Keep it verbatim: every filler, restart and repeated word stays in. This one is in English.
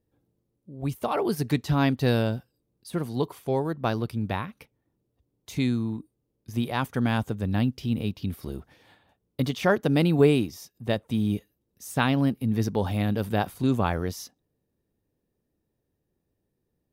We thought it was a good time to sort of look forward by looking back to the aftermath of the nineteen eighteen flu and to chart the many ways that the silent, invisible hand of that flu virus